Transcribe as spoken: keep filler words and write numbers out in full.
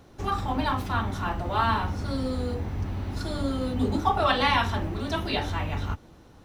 ว่าเขาไม่รับฟังค่ะแต่ว่าคือคือหนูเพิ่งเข้าไปวันแรกค่ะหนูไม่รู้จะคุยกับใครอะค่ะ